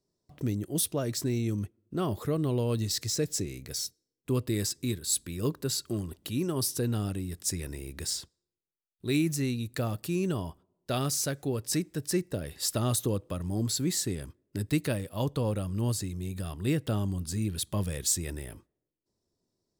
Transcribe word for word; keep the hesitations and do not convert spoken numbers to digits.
Atmiņu uzplaiksnījumi nav chronoloģiski secīgas, toties ir spilgtas un kinoscenārija cienīgas. Līdzīgi kā kino, tās seko cita citai, stāstot par mums visiem, ne tikai autoram nozīmīgām lietām un dzīves pavērsieniem.